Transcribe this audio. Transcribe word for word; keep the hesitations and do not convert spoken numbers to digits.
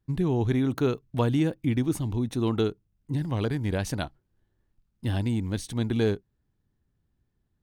എന്റെ ഓഹരികൾക്ക് വലിയ ഇടിവ് സംഭവിച്ചതോണ്ട് ഞാൻ വളരെ നിരാശനാ. ഞാൻ ഈ ഇൻവെസ്റ്റ്മെന്റില്